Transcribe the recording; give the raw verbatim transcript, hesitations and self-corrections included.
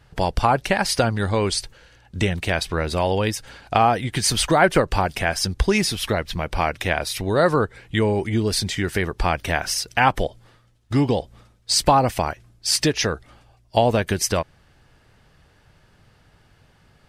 Ball Podcast. I'm your host, Dan Casper, as always. Uh, you can subscribe to our podcast, and please subscribe to my podcast wherever you you listen to your favorite podcasts. Apple, Google, Spotify, Stitcher, all that good stuff.